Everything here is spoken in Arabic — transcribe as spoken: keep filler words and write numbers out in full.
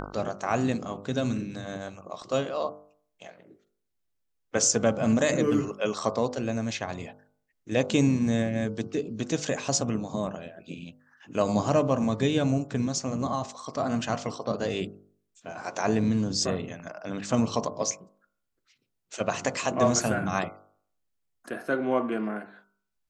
اقدر اتعلم او كده من من اخطائي، اه يعني، بس ببقى مراقب مم. الخطوات اللي انا ماشي عليها. لكن بت- بتفرق حسب المهارة يعني. لو مهارة برمجية ممكن مثلا اقع في خطأ انا مش عارف الخطأ ده ايه، فهتعلم منه ازاي؟ فاهم. يعني انا مش فاهم الخطأ اصلا، فبحتاج حد اه، مثلا معايا. فتحتاج موجه معاك.